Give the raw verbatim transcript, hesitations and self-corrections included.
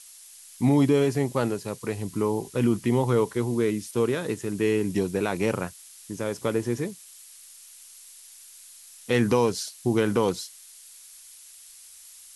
Muy de vez en cuando, o sea, por ejemplo, el último juego que jugué de historia es el del Dios de la Guerra. ¿Sí sabes cuál es ese? El dos jugué el dos.